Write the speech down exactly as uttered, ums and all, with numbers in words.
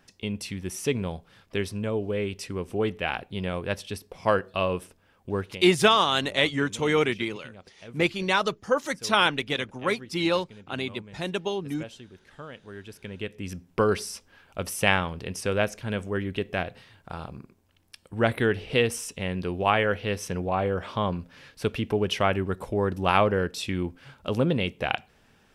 into the signal. There's no way to avoid that. You know, that's just part of working. Is on at your Toyota dealer, making now the perfect time to get a great deal on a dependable new, especially with current, where you're just going to get these bursts of sound. And so that's kind of where you get that um, record hiss and the wire hiss and wire hum. So people would try to record louder to eliminate that.